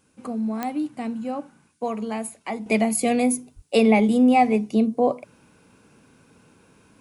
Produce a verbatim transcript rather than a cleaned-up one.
Como Abby cambió por las alteraciones en la línea de tiempo.